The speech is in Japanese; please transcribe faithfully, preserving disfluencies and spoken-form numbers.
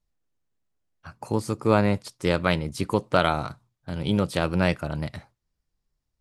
あ、高速はね、ちょっとやばいね。事故ったら、あの、命危ないからね。